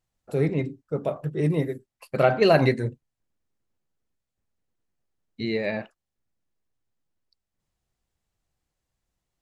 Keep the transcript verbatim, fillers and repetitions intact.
atau ini ke, ke ini ke keterampilan gitu. Iya.